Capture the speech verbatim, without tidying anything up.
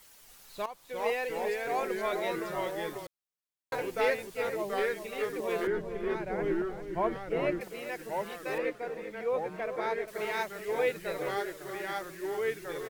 software install भ गेल छ देश के बहुत क्लिक होय हम एक दिनक भीतर एकर उपयोग करबाक प्रयास होइत प्रयास होइत